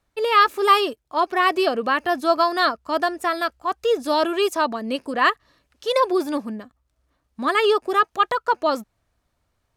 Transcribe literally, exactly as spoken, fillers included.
तपाईँले आफूलाई अपराधीहरूबाट जोगाउन कदम चाल्न कति जरुरी छ भन्ने कुरा किन बुझ्नुहुन्न? मलाई यो कुरा पटक्क पच्दैन।